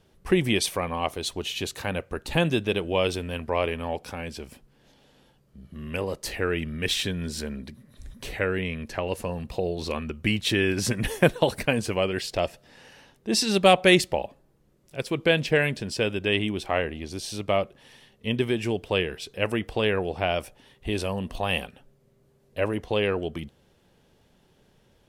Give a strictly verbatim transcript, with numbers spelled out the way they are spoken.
previous front office, which just kind of pretended that it was and then brought in all kinds of military missions and carrying telephone poles on the beaches and, and all kinds of other stuff. This is about baseball. That's what Ben Cherington said the day he was hired. He goes, this is about individual players. Every player will have his own plan. Every player will be